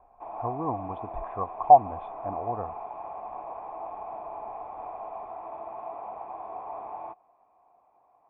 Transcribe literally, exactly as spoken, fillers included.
Her room was the picture of calmness and order.